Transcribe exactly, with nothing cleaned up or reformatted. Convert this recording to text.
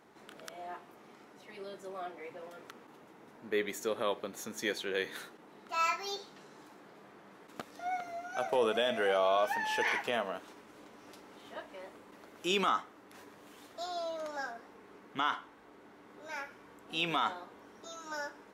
Yeah, three loads of laundry going. Baby's still helping since yesterday. Daddy? I pulled the Dandria off and shook the camera. Shook it? Ima. Ima. Ma. Ma. Ima. Ima.